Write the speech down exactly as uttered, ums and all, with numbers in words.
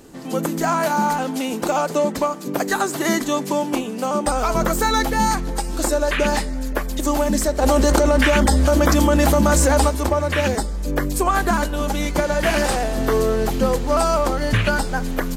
I just did joke for me, no man. I'm gonna sell like that, go sell like that. Even when they said I know they call on them, I make the money for myself, not to follow them. So I don't know me, call on them. Don't worry, don't